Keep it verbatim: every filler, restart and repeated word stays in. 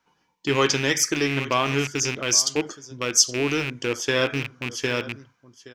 Die heute nächstgelegenen Bahnhöfe sind Eystrup, Walsrode, Dörverden und Verden.